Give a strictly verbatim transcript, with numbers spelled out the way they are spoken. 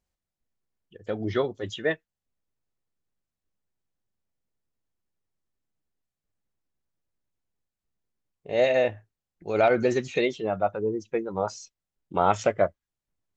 Já tem algum jogo pra gente ver? É, o horário deles é diferente, né? A data deles é diferente da nossa. Massa, cara.